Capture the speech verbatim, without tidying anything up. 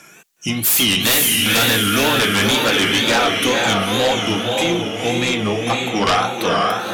Infine, l'anellone veniva levigato in modo più o meno accurato.